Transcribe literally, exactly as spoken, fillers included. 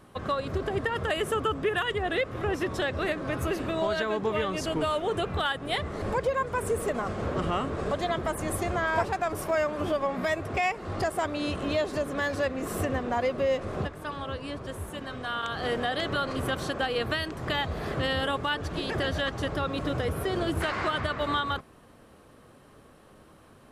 I tutaj tata jest od odbierania ryb, w razie czego, jakby coś było podział obowiązków do domu, dokładnie. Podzielam pasję syna. Aha. Podzielam pasję syna, posiadam swoją różową wędkę, czasami jeżdżę z mężem i z synem na ryby. Tak samo jeżdżę z synem na, na ryby, on mi zawsze daje wędkę, robaczki i te rzeczy, to mi tutaj synuś zakłada, bo mama